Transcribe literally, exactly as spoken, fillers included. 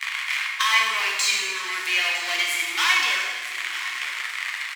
I'm going to reveal what is in my daily.